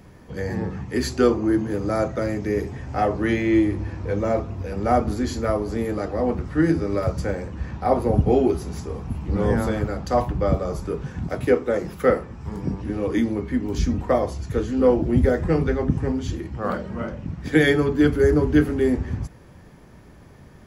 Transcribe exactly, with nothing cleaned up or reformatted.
And mm. it stuck with me. A lot of things that I read, a lot, and a lot of positions I was in. Like when I went to prison, a lot of times I was on boards and stuff. You know yeah. what I'm saying? I talked about a lot of stuff. I kept things fair. Mm-hmm. You know, even when people shoot crosses, because you know when you got criminals, they gonna do criminal shit. Right, right. It ain't no different. Ain't no different than